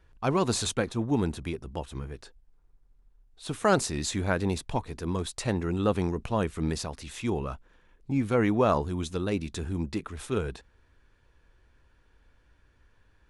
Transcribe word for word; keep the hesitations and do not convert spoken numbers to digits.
I rather suspect a woman to be at the bottom of it." Sir Francis, who had in his pocket a most tender and loving reply from Miss Altifiorla, knew very well who was the lady to whom Dick referred.